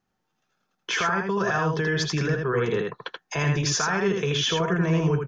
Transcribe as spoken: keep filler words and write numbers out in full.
Tribal elders deliberated and decided a shorter name would